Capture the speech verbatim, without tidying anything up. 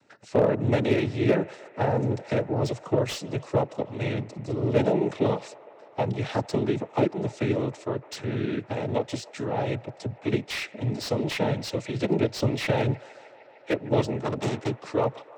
for many a year, and it was, of course, the crop that made the linen cloth, and you had to leave it out in the field for it to uh, not just dry, but to bleach in the sunshine. So if you didn't get sunshine, it wasn't going to be a good crop.